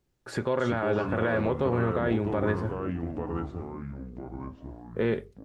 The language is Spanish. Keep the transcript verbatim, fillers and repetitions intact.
Se corre la, la carrera de motos, bueno, acá hay un par de esas. Eh,